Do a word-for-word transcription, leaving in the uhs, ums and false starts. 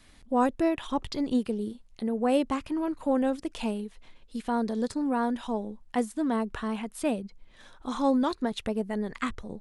Whitebird hopped in eagerly, and away back in one corner of the cave he found a little round hole, as the magpie had said, a hole not much bigger than an apple,